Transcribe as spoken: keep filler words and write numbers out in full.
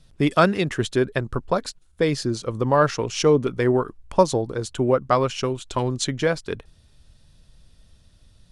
The uninterested and perplexed faces of the marshals showed that they were puzzled as to what Balashëv's tone suggested.